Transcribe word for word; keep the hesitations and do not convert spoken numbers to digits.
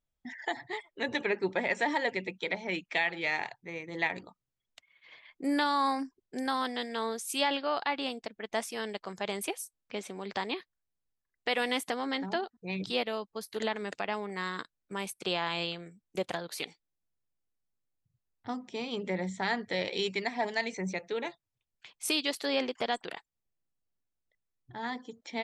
No te preocupes, eso es a lo que te quieres dedicar ya de, de largo. No, no, no, no. Sí algo haría interpretación de conferencias, que es simultánea, pero en este ¿No? momento Ok. quiero postularme para una maestría em, de traducción. Ok, interesante. ¿Y tienes alguna licenciatura? Sí, yo estudié literatura. Ah, qué chévere.